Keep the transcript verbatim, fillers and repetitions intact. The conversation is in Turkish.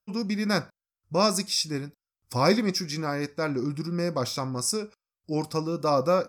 olduğu bilinen bazı kişilerin faili meçhul cinayetlerle öldürülmeye başlanması ortalığı daha da